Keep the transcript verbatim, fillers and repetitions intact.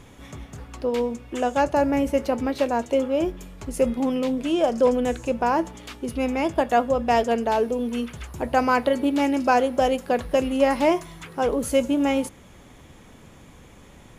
तो लगातार मैं इसे चम्मच चलाते हुए इसे भून लूँगी। दो मिनट के बाद इसमें मैं कटा हुआ बैंगन डाल दूँगी और टमाटर भी मैंने बारीक बारीक कट कर लिया है और उसे भी मैं इस